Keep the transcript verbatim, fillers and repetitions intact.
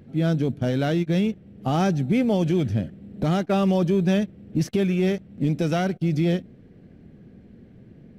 शक्तियां जो फैलाई गई आज भी मौजूद हैं। कहां कहां मौजूद हैं इसके लिए इंतजार कीजिए।